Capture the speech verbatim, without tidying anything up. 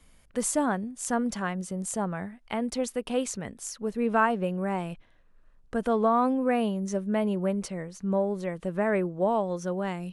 The sun, sometimes in summer, enters the casements with reviving ray, but the long rains of many winters moulder the very walls away.